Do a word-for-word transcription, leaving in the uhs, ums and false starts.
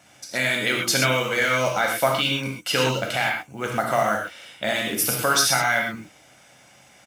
And it to no avail. I fucking killed a cat with my car. And it's the first time